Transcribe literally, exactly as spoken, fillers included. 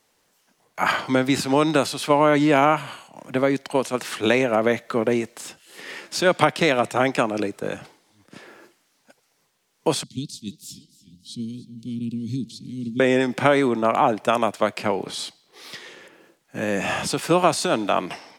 Om en viss måndag så svarar jag ja. Det var ju trots allt flera veckor dit. Så jag parkerar tankarna lite. Och så plötsligt så började det ihop sig. Det blev en period när allt annat var kaos. Så förra söndagen